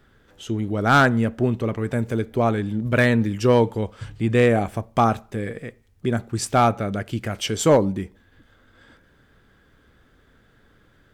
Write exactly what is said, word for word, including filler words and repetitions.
sui guadagni, appunto la proprietà intellettuale, il brand, il gioco, l'idea fa parte, viene acquistata da chi caccia i soldi.